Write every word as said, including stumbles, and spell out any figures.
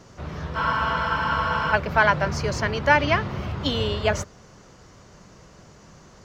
pel que fa a l'atenció sanitària i, i els